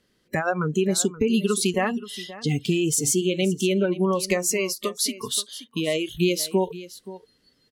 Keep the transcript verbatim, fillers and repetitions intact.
mantiene su peligrosidad, ya que se siguen emitiendo algunos gases tóxicos y hay riesgo